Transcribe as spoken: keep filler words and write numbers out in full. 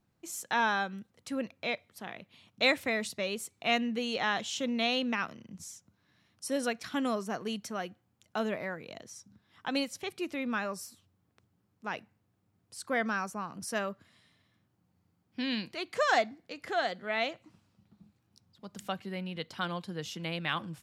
um, to an air, sorry, airfare space and the uh, Chêne Mountains. So there's like tunnels that lead to like other areas. I mean, it's fifty-three miles, like square miles long. So hmm. it could, it could, right? So what the fuck do they need a tunnel to the Chêne Mountain